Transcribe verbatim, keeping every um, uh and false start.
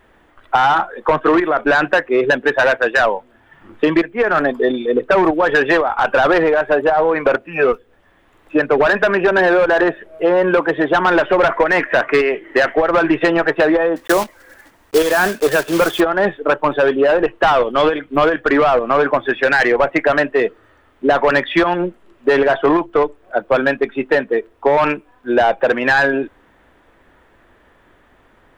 a construir la planta, que es la empresa Gas Ayabo. Se invirtieron, el, el, el Estado uruguayo lleva a través de Gas Ayabo invertidos ciento cuarenta millones de dólares en lo que se llaman las obras conexas, que de acuerdo al diseño que se había hecho, eran esas inversiones responsabilidad del Estado, no del, no del privado, no del concesionario. Básicamente, la conexión del gasoducto actualmente existente con la terminal